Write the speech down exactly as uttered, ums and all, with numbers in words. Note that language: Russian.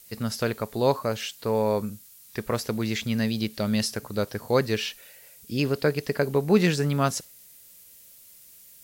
Это настолько плохо, что ты просто будешь ненавидеть то место, куда ты ходишь, и в итоге ты как бы будешь заниматься